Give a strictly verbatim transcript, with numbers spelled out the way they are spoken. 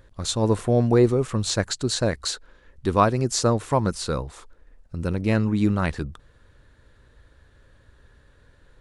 I saw the form waver from sex to sex, dividing itself from itself, and then again reunited.